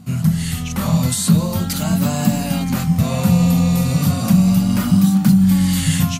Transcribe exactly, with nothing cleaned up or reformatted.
Je passe au travers de la porte. Je